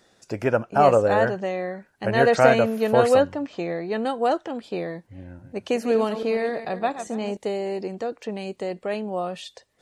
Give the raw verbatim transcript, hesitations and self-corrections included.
to get them out yes, of there. out of there. And, and now they're saying, you're not welcome them. here. You're not welcome here. Yeah. The kids we want here are vaccinated, indoctrinated, brainwashed.